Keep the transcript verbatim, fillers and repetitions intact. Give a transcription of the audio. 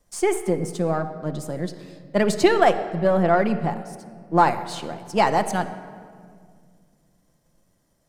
insistence to our legislators that it was too late. The bill had already passed. Liars, she writes. Yeah, that's not